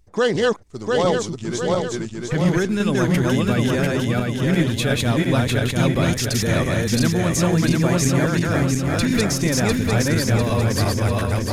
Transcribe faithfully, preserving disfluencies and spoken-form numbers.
Great hair for the Wilds who get it well. Have you ridden an electric e-bike yet? Yeah, you need to check out Electric E-Bikes today. The number one selling e-bike in America. Two things stand out today about electric